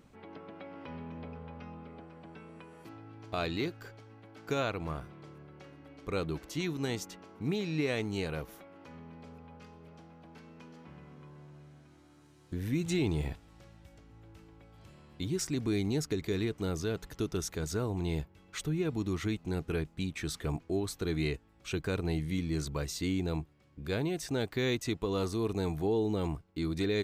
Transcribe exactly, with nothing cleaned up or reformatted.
Олег Карма. Продуктивность миллионеров. Введение. Если бы несколько лет назад кто-то сказал мне, что я буду жить на тропическом острове, в шикарной вилле с бассейном, гонять на кайте по лазурным волнам и уделять